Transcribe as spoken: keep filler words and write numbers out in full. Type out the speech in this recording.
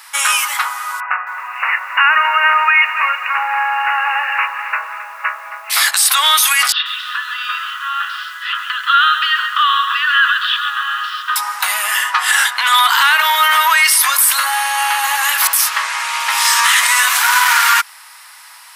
What's left?